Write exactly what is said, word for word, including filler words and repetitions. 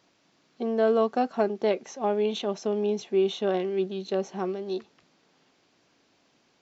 in the local context orange also means racial and religious harmony